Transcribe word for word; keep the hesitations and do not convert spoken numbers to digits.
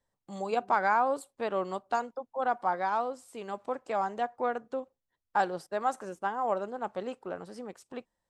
muy apagados, pero no tanto por apagados, sino porque van de acuerdo a los temas que se están abordando en la película. No sé si me explico.